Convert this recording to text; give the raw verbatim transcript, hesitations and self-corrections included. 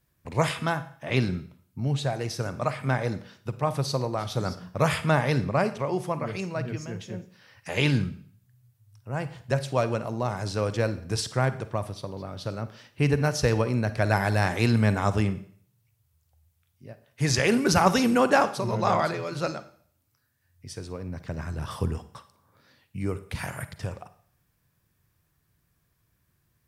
Rahmah, ilm. Musa alayhi salam, rahmah, ilm. The Prophet sallallahu alayhi wa sallam, rahmah, ilm, right? Ra'ufun Rahim, yes, like yes, you mentioned. Yes, yes. Ilm. Right? That's why when Allah Azza wa Jal described the Prophet sallallahu alayhi wa sallam, He did not say, وَإِنَّكَ لَعَلَىٰ عِلْمٍ عَظِيمٍ. Yeah. His ilm is azim, no doubt, sallallahu alayhi wa sallam. He says, وَإِنَّكَ لَعَلَىٰ خُلُقٍ. Your character